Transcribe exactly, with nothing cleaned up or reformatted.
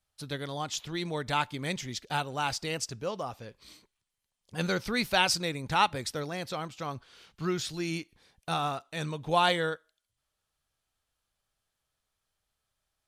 So they're going to launch three more documentaries out of Last Dance to build off it. And they're three fascinating topics. They're Lance Armstrong, Bruce Lee, uh, and McGuire.